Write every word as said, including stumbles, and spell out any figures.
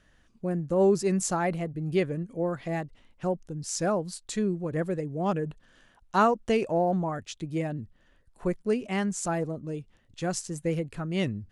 When those inside had been given, or had helped themselves to whatever they wanted, out they all marched again, quickly and silently, just as they had come in,